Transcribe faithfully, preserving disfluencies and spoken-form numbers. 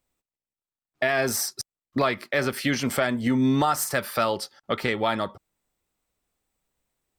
as like as a Fusion fan, you must have felt, okay, why not?